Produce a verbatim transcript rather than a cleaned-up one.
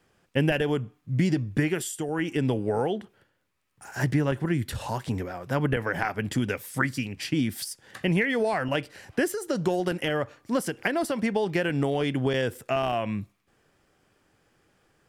and that it would be the biggest story in the world, I'd be like, what are you talking about? That would never happen to the freaking Chiefs. And here you are. Like, this is the golden era. Listen, I know some people get annoyed with, um,